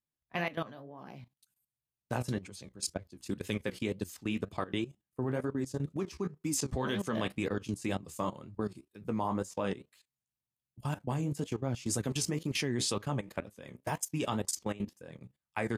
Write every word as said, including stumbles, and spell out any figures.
And I don't know why. That's an interesting perspective, too, to think that he had to flee the party for whatever reason, which would be supported from, like, the urgency on the phone, where he, the mom is like, why, why in such a rush? He's like, I'm just making sure you're still coming, kind of thing. That's the unexplained thing. Either